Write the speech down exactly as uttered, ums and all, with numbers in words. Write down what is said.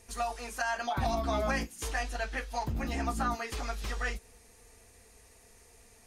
Slow inside of my park, can't wait. Skank to the pit funk when you hear my sound waves coming for your race.